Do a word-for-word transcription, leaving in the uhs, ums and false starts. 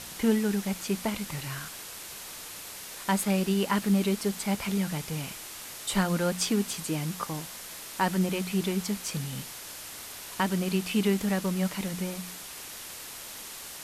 들노루같이 따르더라. 아사엘이 아브넬을 쫓아 달려가되 좌우로 치우치지 않고 아브넬의 뒤를 쫓으니 아브넬이 뒤를 돌아보며 가로되